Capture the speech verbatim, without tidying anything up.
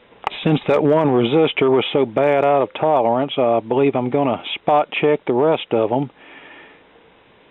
Since that one resistor was so bad out of tolerance, I believe I'm going to spot check the rest of them.